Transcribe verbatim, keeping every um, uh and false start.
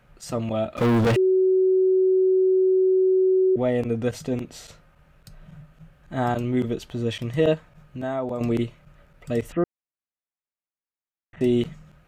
somewhere over way in the distance, and move its position here. Now when we play through, the